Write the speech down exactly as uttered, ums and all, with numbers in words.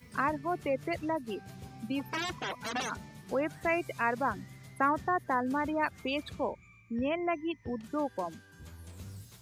ᱟᱨᱦᱚᱸ ᱛᱮᱛᱮᱫ ᱞᱟᱹᱜᱤᱫ ᱫᱤᱥᱣᱟᱹ ᱠᱚ ᱟᱢᱟᱜ ᱳᱭᱮᱵᱽᱥᱟᱭᱤᱴ ᱟᱨᱵᱟᱝ ᱥᱟᱶᱛᱟ ᱛᱟᱞᱢᱟ ᱨᱮᱭᱟᱜ ᱯᱮᱡᱽ ᱠᱚ ᱧᱮᱞ ᱞᱟᱹᱜᱤᱫ ᱩᱫᱽᱜᱟᱹᱣ ᱠᱚᱢ ᱾